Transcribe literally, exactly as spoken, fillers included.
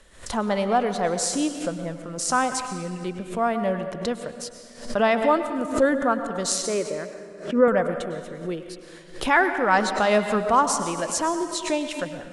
how many letters I received from him from the science community before I noted the difference, but I have one from the third month of his stay there, he wrote every two or three weeks, characterized by a verbosity that sounded strange for him.